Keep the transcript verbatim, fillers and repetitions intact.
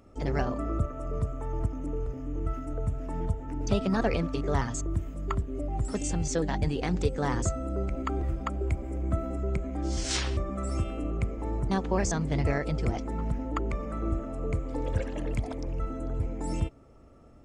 in a row. Take another empty glass. Put some soda in the empty glass. Now pour some vinegar into it.